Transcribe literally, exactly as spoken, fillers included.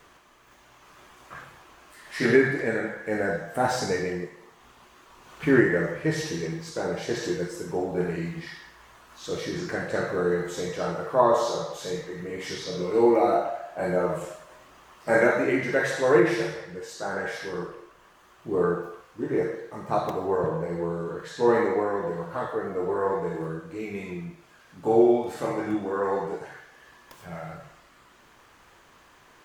She lived in a, in a fascinating period of history, in Spanish history, that's the Golden Age. So she was a contemporary of Saint John of the Cross, of Saint Ignatius of Loyola, and of and of the age of exploration. The Spanish were were really on top of the world. They were exploring the world, they were conquering the world, they were gaining gold from the New World. Uh,